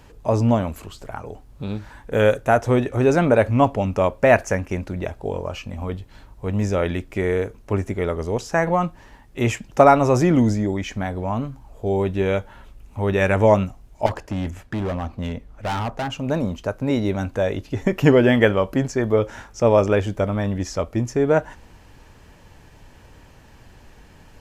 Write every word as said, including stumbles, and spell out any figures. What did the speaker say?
az nagyon frusztráló. Mm. Tehát, hogy, hogy az emberek naponta, percenként tudják olvasni, hogy, hogy mi zajlik politikailag az országban, és talán az az illúzió is megvan, hogy, hogy erre van aktív pillanatnyi ráhatásom, de nincs. Tehát négy évente így ki vagy engedve a pincéből, szavazz le, és utána menj vissza a pincébe.